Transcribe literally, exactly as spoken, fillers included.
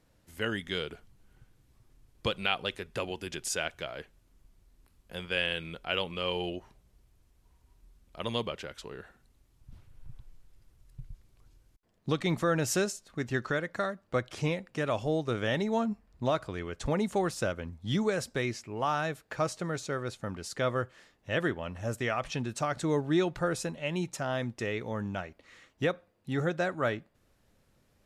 very good, but not like a double-digit sack guy. And then I don't know. I don't know about Jack Sawyer. Looking for an assist with your credit card, but can't get a hold of anyone? Luckily, with twenty-four seven U S-based live customer service from Discover, everyone has the option to talk to a real person anytime, day or night. Yep, you heard that right.